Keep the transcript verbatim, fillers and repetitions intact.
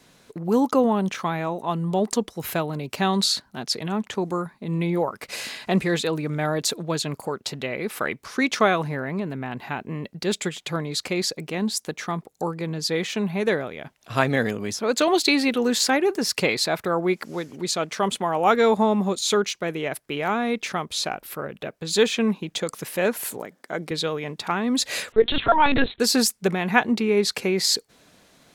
will go on trial on multiple felony counts. That's in October in New York. N P R's Ilya Meritz was in court today for a pretrial hearing in the Manhattan District Attorney's case against the Trump Organization. Hey there, Ilya. Hi, Mary Louise. So it's almost easy to lose sight of this case. After a week, we saw Trump's Mar-a-Lago home searched by the F B I. Trump sat for a deposition. He took the fifth, like a gazillion times. Just remind us, this is the Manhattan D A's case.